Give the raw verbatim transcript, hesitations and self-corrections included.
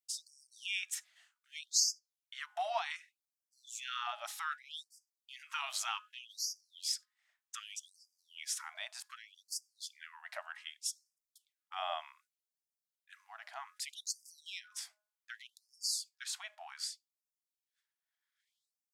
your boy, uh, the third one, you know, those, uh, those, those, use time, they just put it in, so they were recovered heats. Um, and more to come, to get some, they're, they're sweet boys.